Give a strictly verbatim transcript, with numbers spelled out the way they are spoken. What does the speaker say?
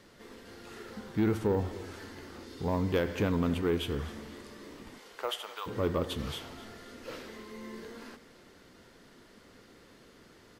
Beautiful long deck gentleman's racer, custom built by Butson's.